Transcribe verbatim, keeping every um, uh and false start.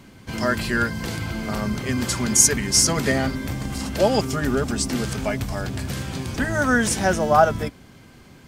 park here um, in the Twin Cities. So Dan, what will Three Rivers do with the bike park? Three Rivers has a lot of big